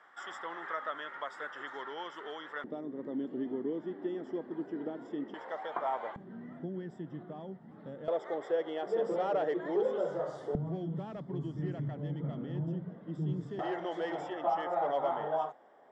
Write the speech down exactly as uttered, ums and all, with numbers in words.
Estão num tratamento bastante rigoroso ou enfrentaram um tratamento rigoroso e têm a sua produtividade científica afetada. Com esse edital, elas conseguem acessar a recursos, voltar a produzir academicamente e se inserir no meio científico novamente.